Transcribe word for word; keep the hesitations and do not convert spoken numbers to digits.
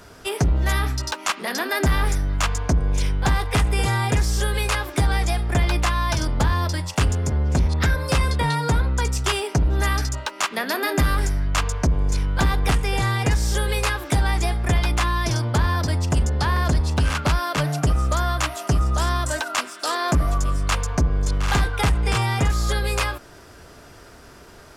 На-на-на-на. Пока ты орешь, у меня в голове пролетают бабочки. А мне до лампочки. На-на-на-на. Пока ты орешь, у меня в голове пролетают бабочки. Бабочки, бабочки, бабочки, бабочки, бабочки. Пока ты орешь, у меня